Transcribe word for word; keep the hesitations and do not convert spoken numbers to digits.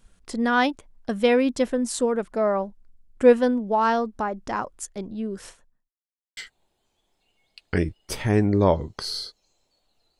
Tonight, a very different sort of girl, driven wild by doubts and youth. A ten logs.